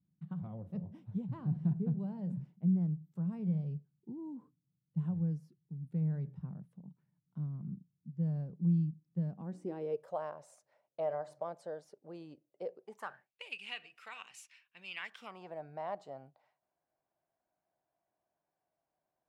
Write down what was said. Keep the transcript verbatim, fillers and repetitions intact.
Powerful. Yeah, it was. And then Friday, ooh, that was very powerful. Um, the we the R C I A class and our sponsors, we it, it's a big, heavy cross. I mean, I can't even imagine